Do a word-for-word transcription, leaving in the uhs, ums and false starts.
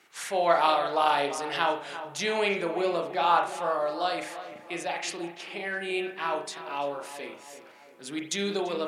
for our lives, and how doing the will of God for our life is actually carrying out our faith. As we do the will of